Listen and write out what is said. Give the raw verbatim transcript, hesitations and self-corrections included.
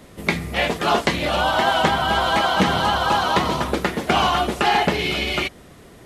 ¡Explosión!